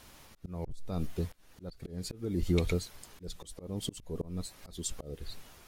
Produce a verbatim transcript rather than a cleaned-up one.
No obstante, las creencias religiosas les costaron sus coronas a sus padres.